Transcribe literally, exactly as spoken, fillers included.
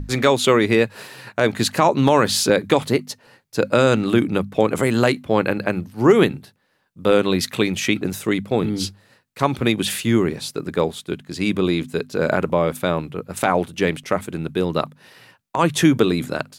In goal, sorry, here, because um, Carlton Morris uh, got it to earn Luton a point, a very late point, and, and ruined Burnley's clean sheet in three points. Mm. Company was furious that the goal stood because he believed that uh, Adebayo found a foul to James Trafford in the build-up. I too believe that.